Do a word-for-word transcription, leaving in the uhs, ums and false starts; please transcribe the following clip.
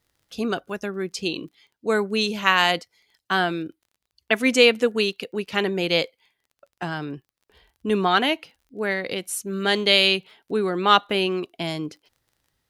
came up with a routine where we had um, every day of the week, we kind of made it um, mnemonic, where it's Monday, we were mopping and